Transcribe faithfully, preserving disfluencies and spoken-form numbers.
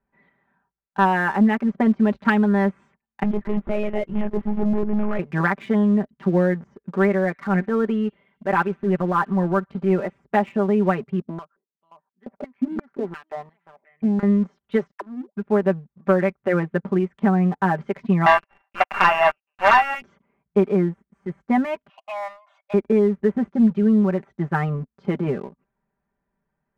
Uh, I'm not going to spend too much time on this. I'm just going to say that, you know, this is a move in the right direction towards greater accountability, but obviously we have a lot more work to do, especially white people. This continues to happen. And just before the verdict, there was the police killing of sixteen-year-old Ma'Khia Bryant. It is systemic, and it is the system doing what it's designed to do.